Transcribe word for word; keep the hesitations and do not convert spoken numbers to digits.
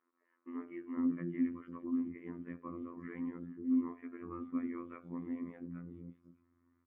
Многие из нас хотели бы, чтобы конференция по разоружению вновь обрела свое законное место.